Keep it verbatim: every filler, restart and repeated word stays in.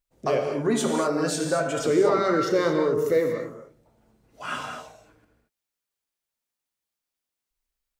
Yeah. A recent one on this is not just. So you don't understand the word favor. Wow.